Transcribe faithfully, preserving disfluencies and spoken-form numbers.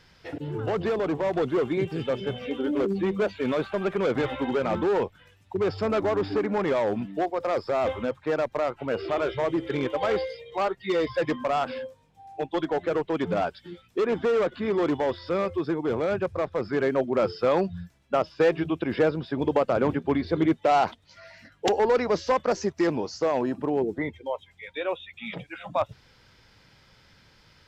Bom dia, Lorival, bom dia, ouvintes da cento e cinco vírgula cinco. É assim, nós estamos aqui no evento do governador, começando agora o cerimonial, um pouco atrasado, né? Porque era para começar às nove e trinta, mas claro que isso é de praxe, com toda e qualquer autoridade. Ele veio aqui, Lorival Santos, em Uberlândia, para fazer a inauguração da sede do trigésimo segundo Batalhão de Polícia Militar. Ô, ô Lorival, só para se ter noção e para o ouvinte nosso entender, é o seguinte, deixa eu passar.